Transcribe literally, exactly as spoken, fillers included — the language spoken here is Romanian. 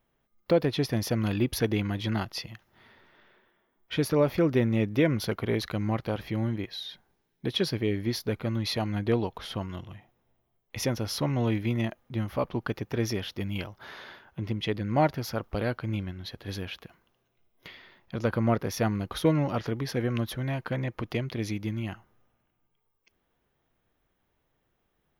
Toate acestea înseamnă lipsă de imaginație. Și este la fel de nedemn să crezi că moartea ar fi un vis. De ce să fie vis dacă nu înseamnă deloc somnului? Esența somnului vine din faptul că te trezești din el, în timp ce din moarte s-ar părea că nimeni nu se trezește. Iar dacă moartea seamănă cu somnul, ar trebui să avem noțiunea că ne putem trezi din ea.